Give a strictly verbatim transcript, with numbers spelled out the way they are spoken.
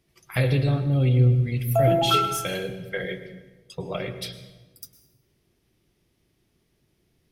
"I did not know you read French," he said, very polite.